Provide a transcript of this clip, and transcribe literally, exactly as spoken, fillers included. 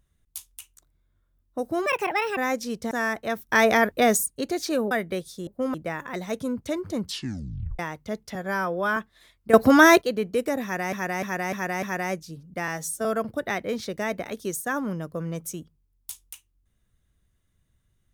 Hukumar Karɓar Haraji ta F I R S ita ce hukumar da ke da alhakin tantance da tattarawa da kuma ƙididdigar haraji da sauran kuɗaɗen shiga da ake samu na gwamnati.